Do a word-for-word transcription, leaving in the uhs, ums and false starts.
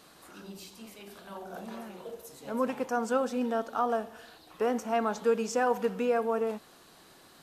initiatief heeft genomen om dat weer op te zetten. En moet ik het dan zo zien dat alle Bentheimers door diezelfde beer worden